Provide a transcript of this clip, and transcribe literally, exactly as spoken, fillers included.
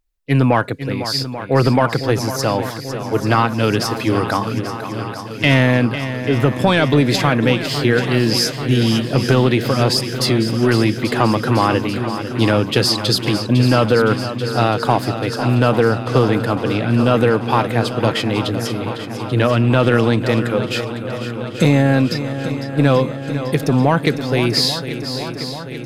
in the marketplace, or the marketplace itself would not notice if you were gone. And the point I believe he's trying to make here is the ability for us to really become a commodity. You know, just just be another uh, coffee place, another clothing company, another podcast production agency, you know, another LinkedIn coach. And, you know, if the marketplace